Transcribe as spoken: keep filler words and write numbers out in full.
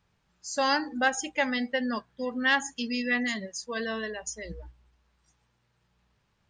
Son básicamente nocturnas y viven en el suelo de la selva.